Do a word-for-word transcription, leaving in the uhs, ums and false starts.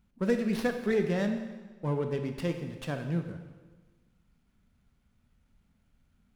Were they to be set free again, or would they be taken to Chattanooga?